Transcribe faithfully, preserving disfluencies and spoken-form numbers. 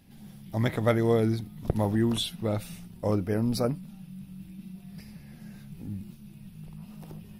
I'll make a video of my wheels with all the bearings in.